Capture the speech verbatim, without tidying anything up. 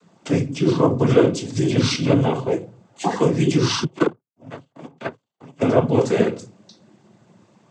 Ты тихо, блядь, видишь, я нахуй. Тихо, видишь. Работает.